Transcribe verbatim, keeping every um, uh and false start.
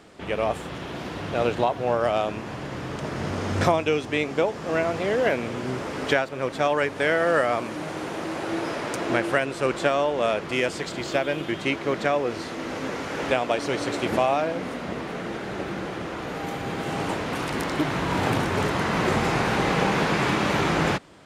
Get off. Now there's a lot more um, condos being built around here, and Jasmine Hotel right there. Um, my friend's hotel, uh, D S sixty-seven Boutique Hotel, is down by Soi sixty-five.